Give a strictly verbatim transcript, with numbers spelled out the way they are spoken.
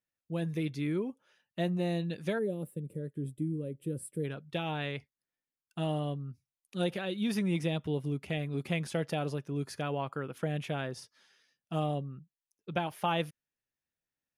when they do. And then very often characters do like just straight up die. Um, like I, using the example of Liu Kang, Liu Kang starts out as like the Luke Skywalker of the franchise. Um, about five